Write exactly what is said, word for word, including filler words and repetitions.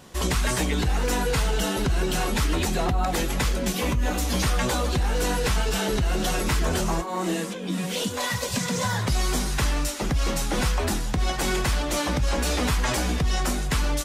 I sing it la la la la la la, you got it. You came out the jungle, la la la la la la, you gotta own it. You came out the jungle.